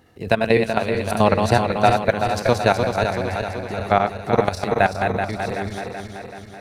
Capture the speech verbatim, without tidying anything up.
Ja tämmöinen yhdessä sehän oli taas periaatteessa tosiaan ajatus, joka kurvasi sitä, että yksi